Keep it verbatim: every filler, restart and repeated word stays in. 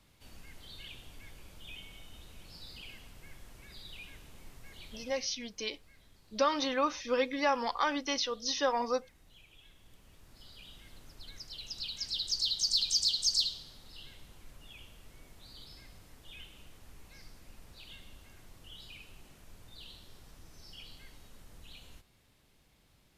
D'inactivité, D'Angelo fut régulièrement invité sur différents autres